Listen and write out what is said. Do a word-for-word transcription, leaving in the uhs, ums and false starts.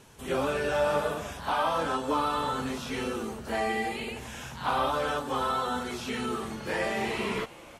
Your love, all I want is you, babe. All I want is you, babe.